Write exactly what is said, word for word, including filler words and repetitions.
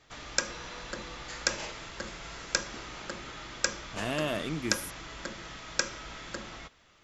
ها انجز.